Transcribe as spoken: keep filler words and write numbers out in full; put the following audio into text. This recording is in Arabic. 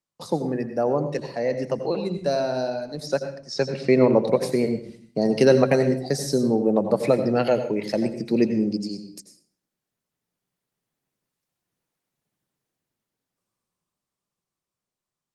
تخرج من دوامة الحياة دي. طب قول لي انت نفسك تسافر فين ولا تروح فين؟ يعني كده المكان اللي تحس انه بينضف لك دماغك ويخليك تتولد من جديد.